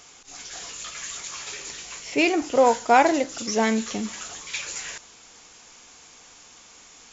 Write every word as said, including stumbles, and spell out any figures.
фильм про карлика в замке